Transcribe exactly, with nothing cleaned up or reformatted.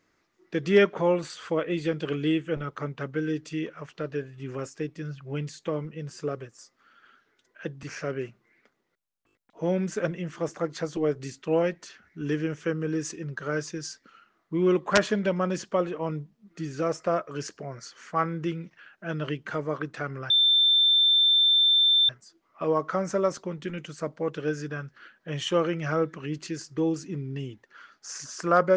The D A calls for urgent relief and accountability after the devastating windstorm in Slabets at Dihlabeng. Homes and infrastructures were destroyed, leaving families in crisis. We will question the municipality on disaster response, funding, and recovery timelines. Our councillors continue to support residents, ensuring help reaches those in need. Slabets